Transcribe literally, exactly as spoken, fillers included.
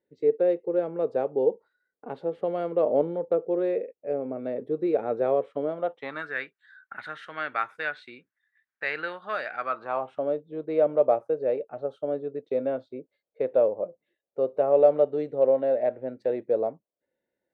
সেটাই করে আমরা যাবো। আসার সময় আমরা অন্যটা করে অ্যা মানে যদি আ যাওয়ার সময় আমরা ট্রেনে যাই, আসার সময় বাসে আসি, তাইলেও হয়। আবার যাওয়ার সময় যদি আমরা বাসে যাই, আসার সময় যদি ট্রেনে আসি, সেটাও হয়। তো তাহলে আমরা দুই ধরনের অ্যাডভেঞ্চারই পেলাম।